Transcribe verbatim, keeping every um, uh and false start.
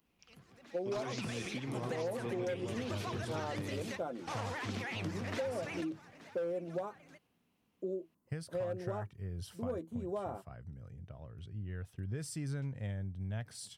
Con фильмตัวนี้งานเหมือนกันก็เป็นวะHis contract is five point two five million dollars a year through this season and next